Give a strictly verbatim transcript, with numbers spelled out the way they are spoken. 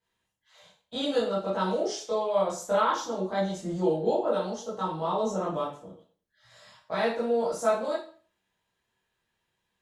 Именно потому, что страшно уходить в йогу, потому что там мало зарабатывают. Поэтому, с одной